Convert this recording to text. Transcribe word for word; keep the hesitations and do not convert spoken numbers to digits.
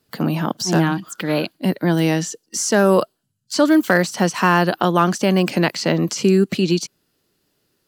can we help? So yeah, it's great. It really is. So Children First has had a longstanding connection to P G T